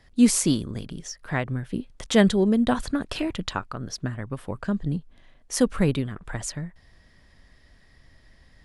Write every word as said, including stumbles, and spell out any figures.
"You see, ladies," cried Murphy, "the gentlewoman doth not care to talk on this matter before company, so pray do not press her."